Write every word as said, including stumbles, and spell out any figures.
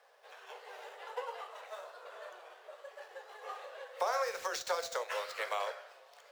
Finally, the first Touchstone ones came out.